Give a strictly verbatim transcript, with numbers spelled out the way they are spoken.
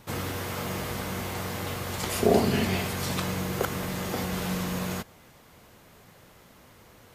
Four maybe.